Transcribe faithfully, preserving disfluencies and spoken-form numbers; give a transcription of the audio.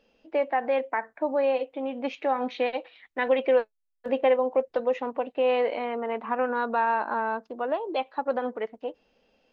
তাদের পাঠ্য বইয়ে একটি নির্দিষ্ট অংশে নাগরিকের অধিকার এবং কর্তব্য সম্পর্কে মানে ধারণা বা কি বলে ব্যাখ্যা প্রদান করে থাকে।